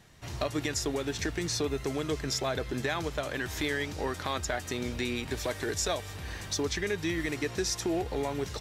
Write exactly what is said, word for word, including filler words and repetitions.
up against the weather stripping so that the window can slide up and down without interfering or contacting the deflector itself. So what you're going to do, you're going to get this tool along with